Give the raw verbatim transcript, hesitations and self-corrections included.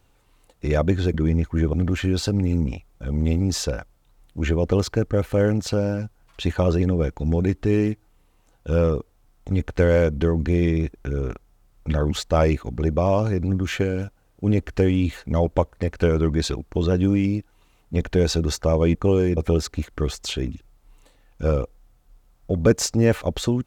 Já bych řekl do jiných uživatelů, že se mění. Mění se uživatelské preference, přicházejí nové komodity, některé drogy narůstá jejich obliba jednoduše, u některých naopak některé drogy se upozaďují, některé se dostávají do uživatelských prostředí. Obecně v absolutních